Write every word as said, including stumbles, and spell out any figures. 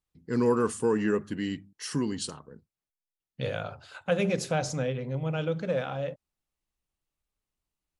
in order for Europe to be truly sovereign. Yeah, I think it's fascinating. And when I look at it, I